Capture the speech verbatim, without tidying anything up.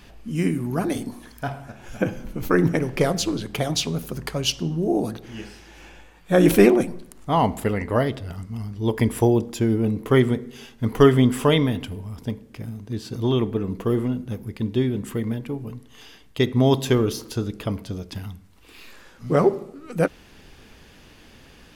You running for Fremantle Council as a councillor for the Coastal Ward. Yes. How are you feeling? Oh, I'm feeling great. I'm looking forward to improving, improving Fremantle. I think uh, there's a little bit of improvement that we can do in Fremantle and get more tourists to the, come to the town. Well, that